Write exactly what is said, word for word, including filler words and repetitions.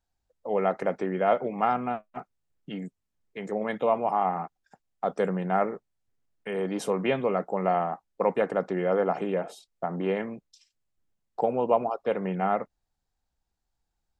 o la creatividad humana y en qué momento vamos a, a terminar eh, disolviéndola con la propia creatividad de las I As. También cómo vamos a terminar